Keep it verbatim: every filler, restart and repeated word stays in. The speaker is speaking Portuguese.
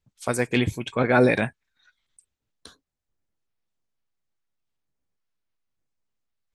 Fazer aquele fute com a galera.